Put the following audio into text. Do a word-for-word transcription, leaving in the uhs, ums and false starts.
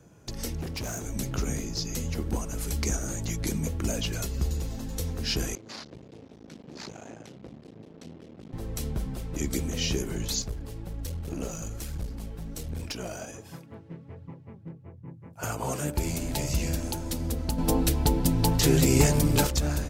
You're driving me crazy, you're one of a kind, you give me pleasure. Shake, desire. You give me shivers, love, and drive. I wanna be with you to the end of time.